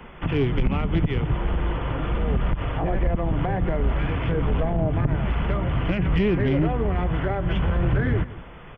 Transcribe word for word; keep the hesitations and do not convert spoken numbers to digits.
Dude, been live video. I like that on the back of it. It says it's all mine. That's good, man. There's another one I was driving through.